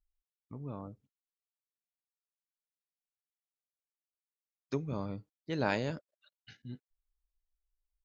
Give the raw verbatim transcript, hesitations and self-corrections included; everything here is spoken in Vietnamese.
Đúng rồi. Đúng rồi, với lại á ừm.